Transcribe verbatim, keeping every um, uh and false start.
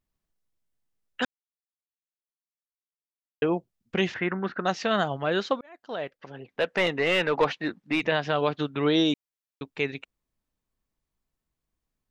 Eu prefiro música nacional, mas eu sou bem eclético, velho. Dependendo, eu gosto de, de internacional, eu gosto do Drake, do Kendrick.